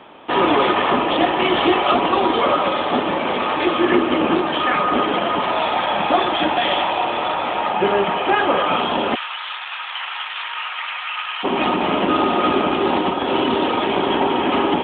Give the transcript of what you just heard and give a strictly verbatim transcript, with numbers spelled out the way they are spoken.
Championship of the world. Introducing Luke Shower. From Japan, the Samurai.